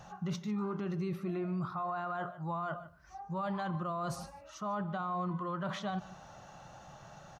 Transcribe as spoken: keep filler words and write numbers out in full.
distributed the film. However, Warner Bros. Shut down production